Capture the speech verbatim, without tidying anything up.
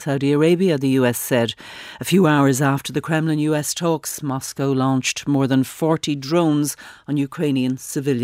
Saudi Arabia, the U S said. A few hours after the Kremlin-U S talks, Moscow launched more than forty drones on Ukrainian civilians.